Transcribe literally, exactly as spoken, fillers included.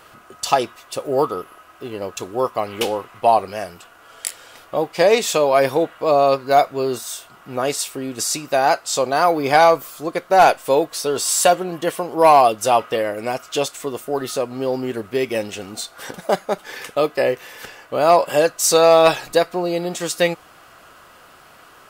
type to order, you know, to work on your bottom end. Okay, so I hope uh, that was nice for you to see that. So now we have, look at that, folks, there's seven different rods out there, and that's just for the forty-seven millimeter big engines. Okay, well, it's uh, definitely an interesting